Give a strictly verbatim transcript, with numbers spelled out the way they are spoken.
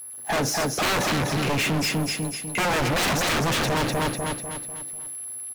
has policy implications, it was not established